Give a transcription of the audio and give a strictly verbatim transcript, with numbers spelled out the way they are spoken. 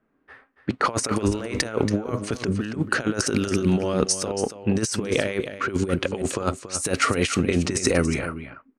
because I will later work with the blue colors a little more, so in this way I prevent over saturation in this area.